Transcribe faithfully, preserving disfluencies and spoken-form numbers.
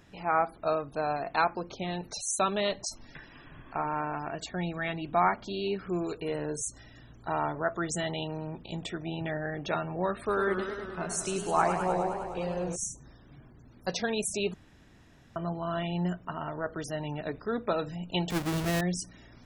behalf of the applicant Summit, uh, Attorney Randy Bakke, who is uh, representing intervener John Warford. Uh, Steve Lytle is Attorney Steve on the line, uh, representing a group of interveners.